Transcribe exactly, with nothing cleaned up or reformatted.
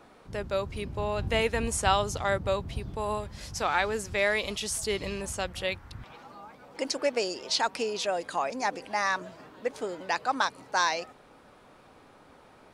The Bo people, they themselves are Bo people, so I was very interested in the subject. Kính thưa quý vị, sau khi rời khỏi nhà Việt Nam, Bích Phượng đã có mặt tại